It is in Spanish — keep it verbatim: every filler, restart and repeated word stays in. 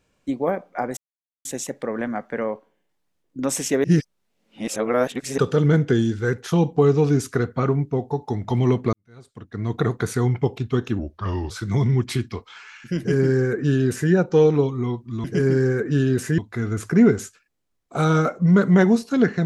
igual a veces ese problema, pero no sé si a veces Y esa verdad, yo quisiera- totalmente, y de hecho puedo discrepar un poco con cómo lo planteas, porque no creo que sea un poquito equivocado, sino un muchito. Eh, y sí, a todo lo, lo- lo- eh, y sí, lo que describes. Ah, me, me gusta el ejemplo